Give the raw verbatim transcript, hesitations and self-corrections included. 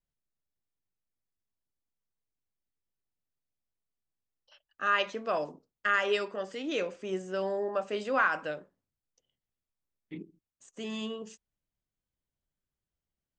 Ai, que bom. Aí eu consegui, eu fiz uma feijoada. Sim,